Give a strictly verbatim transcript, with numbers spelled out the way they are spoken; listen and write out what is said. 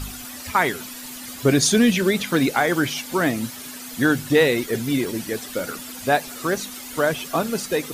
tired. But as soon as you reach for the Irish Spring, your day immediately gets better. That crisp, fresh, unmistakable